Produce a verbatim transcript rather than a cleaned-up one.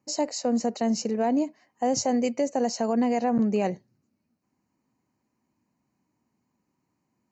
saxons de Transsilvània ha descendit des de la Segona Guerra Mundial.